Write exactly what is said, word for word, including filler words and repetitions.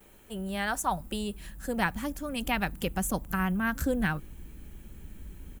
อย่างเงี้ยแล้วสองปีคือแบบถ้าช่วงนี้แกแบบเก็บประสบการณ์มากขึ้นนะ